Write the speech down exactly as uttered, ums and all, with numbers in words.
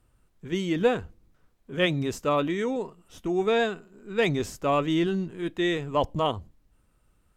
Hvile. Vengestadlyo sto ved Vengestadhvilen ute i vatna.